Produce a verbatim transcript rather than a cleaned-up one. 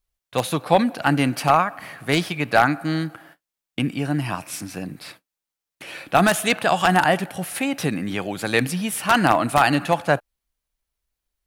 Doch so kommt an den Tag, welche Gedanken in ihren Herzen sind. Damals lebte auch eine alte Prophetin in Jerusalem. Sie hieß Hannah und war eine Tochter